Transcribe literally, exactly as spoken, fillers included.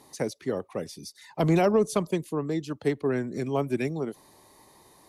has P R crisis. I mean, I wrote something for a major paper in, in London, England